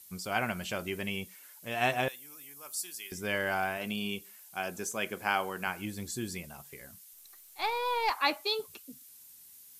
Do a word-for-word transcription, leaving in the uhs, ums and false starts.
So I don't know, Michelle, do you have any, uh, uh, you, you love Susie. Is there uh, any uh, dislike of how we're not using Susie enough here? Eh, I think